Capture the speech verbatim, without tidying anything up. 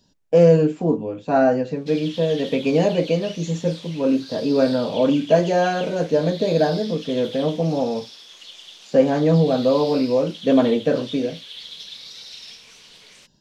El fútbol, o sea, yo siempre quise, de pequeño, de pequeño quise ser futbolista. Y bueno, ahorita ya relativamente grande, porque yo tengo como seis años jugando voleibol de manera interrumpida.